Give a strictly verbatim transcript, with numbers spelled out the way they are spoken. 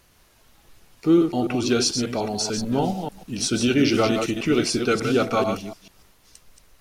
Peu enthousiasmé par l'enseignement, il se dirige vers l'écriture et s'établit à Paris.